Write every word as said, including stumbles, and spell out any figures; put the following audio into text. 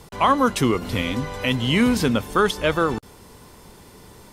Armor to obtain and use in the first ever